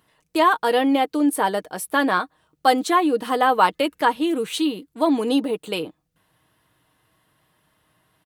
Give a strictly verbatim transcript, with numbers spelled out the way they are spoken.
त्या अरण्यातून चालत असताना पंचायुधाला वाटेत काही ऋषी व मुनी भेटले.